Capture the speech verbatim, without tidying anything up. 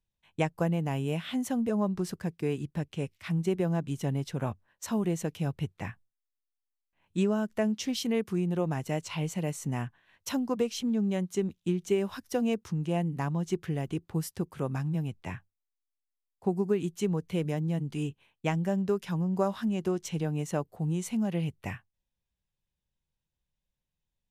약관의 나이에 한성병원 부속학교에 입학해 강제병합 이전에 졸업, 서울에서 개업했다. 이화학당 출신을 부인으로 맞아 잘 살았으나 천구백십육 년쯤 일제의 확정에 붕괴한 나머지 블라디보스토크로 망명했다. 고국을 잊지 못해 몇 년 뒤 양강도 경흥과 황해도 재령에서 공의 생활을 했다.